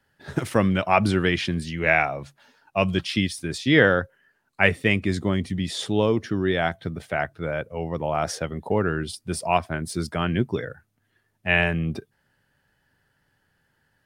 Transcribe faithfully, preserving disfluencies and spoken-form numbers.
from the observations you have of the Chiefs this year, I think is going to be slow to react to the fact that over the last seven quarters, this offense has gone nuclear. And